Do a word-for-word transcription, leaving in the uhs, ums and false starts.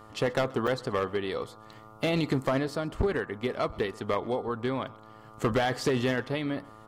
check out the rest of our videos. And you can find us on Twitter to get updates about what we're doing. For Backstage Entertainment,